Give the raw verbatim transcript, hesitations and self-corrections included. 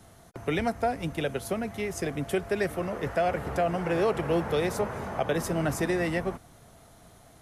El problema está en que la persona que se le pinchó el teléfono estaba registrado a nombre de otro y producto de eso aparecen una serie de hallazgos.